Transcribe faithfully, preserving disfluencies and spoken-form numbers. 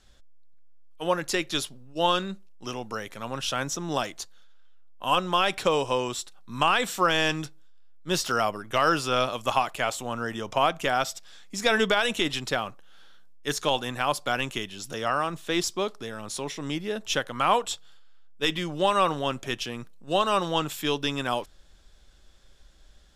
I want to take just one little break, and I want to shine some light on my co-host, my friend, Mister Albert Garza of the Hotcast One Radio podcast. He's got a new batting cage in town. It's called In-House Batting Cages. They are on Facebook. They are on social media. Check them out. They do one-on-one pitching, one-on-one fielding and out.